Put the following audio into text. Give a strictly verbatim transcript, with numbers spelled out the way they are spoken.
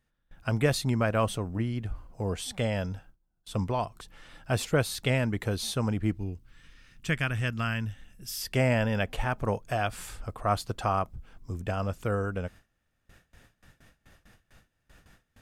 I'm guessing you might also read or scan some blogs. I stress scan because so many people check out a headline, scan in a capital F across the top, move down a third, and a